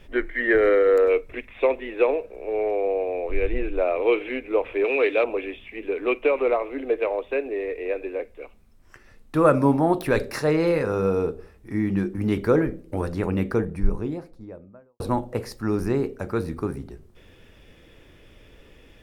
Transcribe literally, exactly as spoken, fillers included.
Depuis euh, plus de cent dix ans, on réalise la revue de l'Orphéon, et là, moi, je suis l'auteur de la revue, le metteur en scène et, et un des acteurs. Toi, à un moment, tu as créé euh, une, une école, on va dire une école du rire, qui a malheureusement explosé à cause du Covid.